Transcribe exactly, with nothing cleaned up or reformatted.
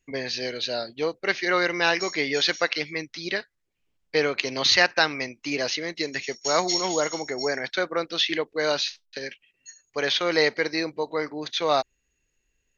vencer. O sea, yo prefiero verme algo que yo sepa que es mentira, pero que no sea tan mentira, ¿sí me entiendes? Que pueda uno jugar como que, bueno, esto de pronto sí lo puedo hacer. Por eso le he perdido un poco el gusto